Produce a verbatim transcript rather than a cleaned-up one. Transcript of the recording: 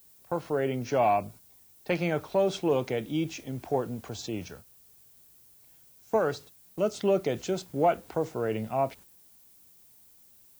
perforating job, taking a close look at each important procedure. First, let's look at just what perforating option.